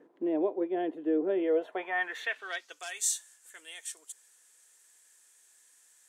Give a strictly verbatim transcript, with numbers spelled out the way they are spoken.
Now what we're going to do here is we're going to separate the base from the actual